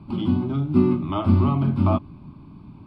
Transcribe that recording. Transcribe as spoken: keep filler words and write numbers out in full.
Il ne m'a jamais pas